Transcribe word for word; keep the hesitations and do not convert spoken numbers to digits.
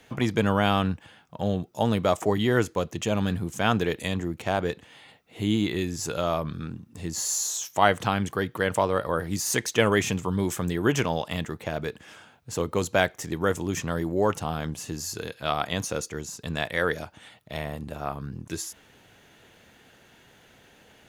The company's been around only about four years, but the gentleman who founded it, Andrew Cabot, he is um, his five times great grandfather, or he's six generations removed from the original Andrew Cabot. So it goes back to the Revolutionary War times, his uh, ancestors in that area. And um, this